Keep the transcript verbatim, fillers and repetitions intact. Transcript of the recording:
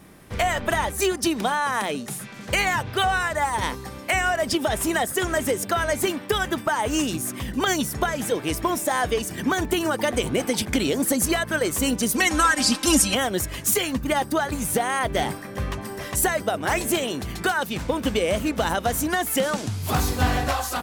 É Brasil demais! É agora! É hora de vacinação nas escolas em todo o país! Mães, pais ou responsáveis, mantenham a caderneta de crianças e adolescentes menores de quinze anos sempre atualizada! Saiba mais em gov ponto br barra vacinação!